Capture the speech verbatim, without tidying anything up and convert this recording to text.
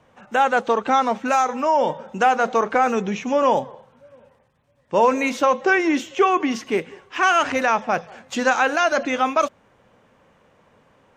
دا د ترکانو پلار نو، دا د ترکانو دشمنو. په انیس سو تیئیس چوبیس کې هغه خلافت چې د الله د پیغمبر